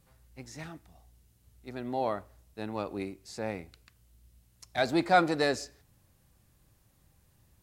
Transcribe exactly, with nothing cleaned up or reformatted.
example, even more than what we say. As we come to this